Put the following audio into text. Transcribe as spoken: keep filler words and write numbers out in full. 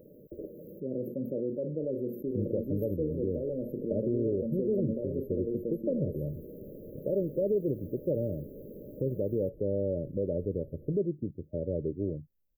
la responsabilitat de la gestió de la 다른 과들도 있겠잖아. 그래서 나도 아까 너 말대로 약간 선배들끼리 잘 알아야 되고